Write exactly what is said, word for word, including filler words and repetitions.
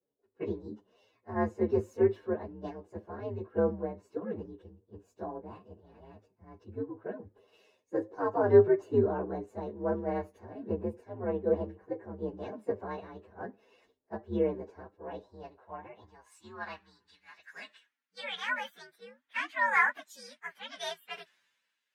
Pretty neat. Uh, so just search for Announceify in the Chrome Web Store, and then you can install that and add that uh, to Google Chrome. So let's pop on over to our website one last time, and this time we're going to go ahead and click on the Announceify icon up here in the top right-hand corner, and you'll see what I mean. Give that a click. You are now listening to Control Alt Achieve Alternatives for the